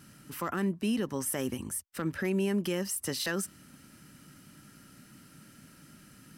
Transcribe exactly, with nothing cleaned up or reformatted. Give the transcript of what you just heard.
For unbeatable savings, from premium gifts to shows.